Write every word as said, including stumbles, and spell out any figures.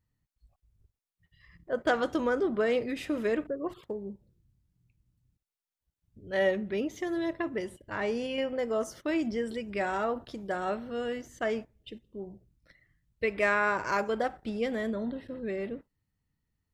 Eu tava tomando banho e o chuveiro pegou fogo. É, bem em cima da minha cabeça. Aí o negócio foi desligar o que dava e sair, tipo, pegar água da pia, né? Não do chuveiro.